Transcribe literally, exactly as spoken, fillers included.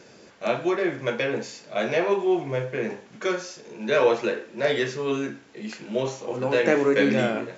I go there with my parents. I never go with my friend because that was like nine years old is most of the time with family